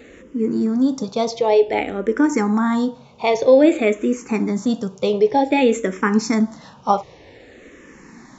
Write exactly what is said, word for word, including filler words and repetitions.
you you need to just draw it back, or because your mind has always has this tendency to think, because that is the function of